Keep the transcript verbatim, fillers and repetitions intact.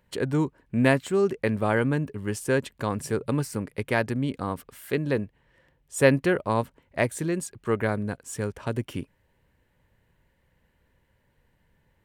ꯑꯗꯨ natural environment research council ꯑꯃꯁꯨꯡ academy of ꯐꯤꯟꯂꯦꯟꯗ centre of excellence ꯄ꯭ꯔꯣꯒ꯭ꯔꯥꯝꯅ cell ꯊꯥꯗꯈꯤ꯫